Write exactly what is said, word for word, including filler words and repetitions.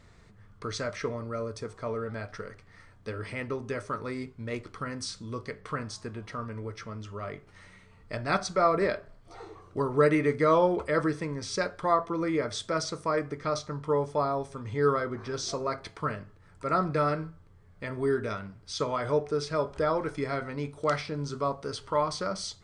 Perceptual and relative colorimetric. They're handled differently. Make prints, look at prints to determine which one's right. And that's about it. We're ready to go. Everything is set properly. I've specified the custom profile. From here, I would just select print. But I'm done, and we're done. So I hope this helped out. If you have any questions about this process,